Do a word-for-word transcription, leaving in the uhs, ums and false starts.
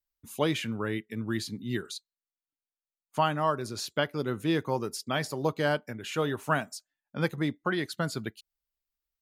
inflation rate in recent years. Fine art is a speculative vehicle that's nice to look at and to show your friends, and that can be pretty expensive to keep.